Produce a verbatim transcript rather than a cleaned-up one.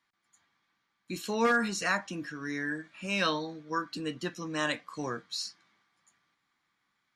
Before his acting career, Hale worked in the diplomatic corps.